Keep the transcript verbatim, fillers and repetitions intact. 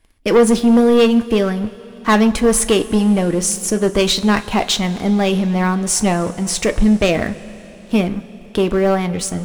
It was a humiliating feeling, having to escape being noticed so that they should not catch him and lay him there on the snow and strip him bare, him, Gabriel Anderson.